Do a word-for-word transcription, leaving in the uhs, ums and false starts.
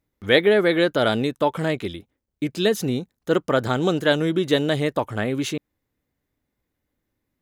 वेगळ्यावेगळ्या तरांनी तोखणाय केली. इतलेंच न्ही, तर प्रधानमंत्र्यानूयबी जेन्ना हे तोखणायेविशीं